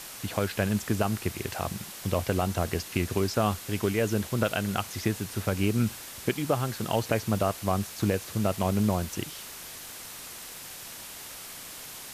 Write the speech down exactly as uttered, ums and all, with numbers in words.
Schleswig-Holstein insgesamt gewählt haben. Und auch der Landtag ist viel größer. Regulär sind hunderteinundachtzig Sitze zu vergeben. Mit Überhangs- und Ausgleichsmandaten waren es zuletzt hundertneunundneunzig.